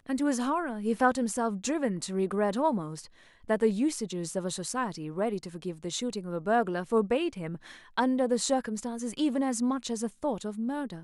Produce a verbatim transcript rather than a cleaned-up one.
and to his horror he felt himself driven to regret almost that the usages of a society ready to forgive the shooting of a burglar forbade him, under the circumstances, even as much as a thought of murder.